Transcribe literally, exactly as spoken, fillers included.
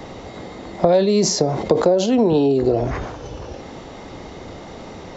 алиса покажи мне игры